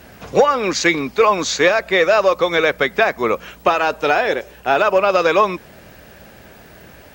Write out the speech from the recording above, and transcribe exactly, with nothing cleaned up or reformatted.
Juan Cintrón se ha quedado con el espectáculo para traer a la Bonada de Londres.